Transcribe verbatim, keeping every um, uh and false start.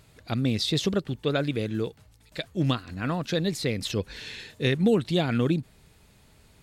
ammessi, e soprattutto a livello umana, no? Cioè nel senso, eh, molti hanno rim-